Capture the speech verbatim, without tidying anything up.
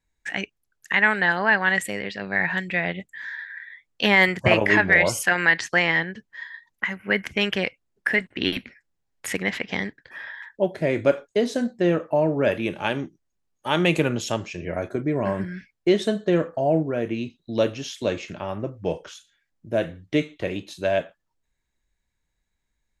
I I don't know. I want to say there's over a hundred, and they Probably cover more. so much land. I would think it could be significant. Okay, but isn't there already, and I'm I'm making an assumption here, I could be wrong, Mhm. isn't there already legislation on the books that dictates that